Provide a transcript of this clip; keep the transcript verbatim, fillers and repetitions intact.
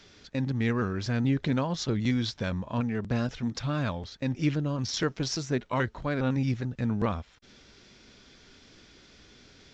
and mirrors, and you can also use them on your bathroom tiles and even on surfaces that are quite uneven and rough.